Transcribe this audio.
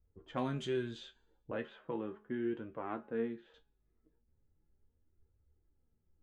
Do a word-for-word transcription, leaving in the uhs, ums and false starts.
challenges. Life's full of good and bad days.